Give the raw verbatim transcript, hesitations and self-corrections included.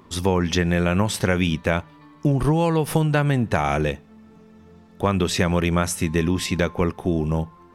svolge nella nostra vita un ruolo fondamentale. Quando siamo rimasti delusi da qualcuno,